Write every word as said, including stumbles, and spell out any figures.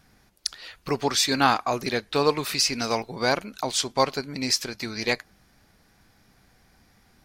Proporcionar al director de l'Oficina del Govern el suport administratiu directe